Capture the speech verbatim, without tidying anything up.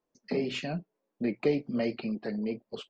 Asia, the cake-making technique was